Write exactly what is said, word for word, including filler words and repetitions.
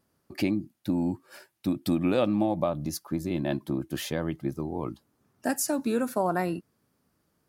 looking to to to learn more about this cuisine and to to share it with the world. That's so beautiful, and I